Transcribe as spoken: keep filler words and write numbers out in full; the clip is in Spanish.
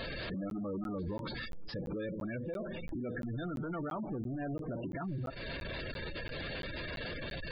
el número uno de los Bucks se puede poner feo. Y lo que mencionan Antonio Brown, pues una vez lo platicamos, ¿verdad?